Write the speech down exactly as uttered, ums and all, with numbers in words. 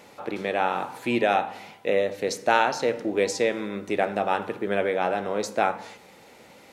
Primera fira eh, Festàs eh, poguéssim tirar endavant per primera vegada no, esta